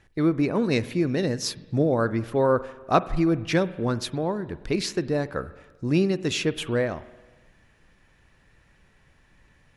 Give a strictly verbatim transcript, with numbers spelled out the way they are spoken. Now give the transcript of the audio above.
It would be only a few minutes more before up he would jump once more to pace the deck or lean at the ship's rail.